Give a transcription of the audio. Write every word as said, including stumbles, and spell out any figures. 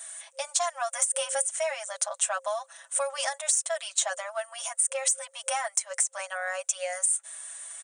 In general, this gave us very little trouble, for we understood each other when we had scarcely begun to explain our ideas.